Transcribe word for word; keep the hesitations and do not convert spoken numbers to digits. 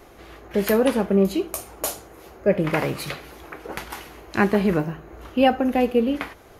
त्याच्यावरच आपण याची कटिंग करायची। आता हे बघा, ही आपण काय केली,